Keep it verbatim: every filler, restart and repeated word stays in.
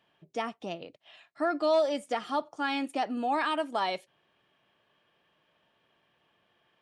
Decade. Her goal is to help clients get more out of life